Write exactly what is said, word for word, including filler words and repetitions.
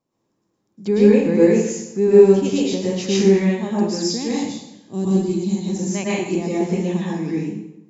During breaks, we will teach the children how to stretch, or they can have a snack if they are feeling hungry.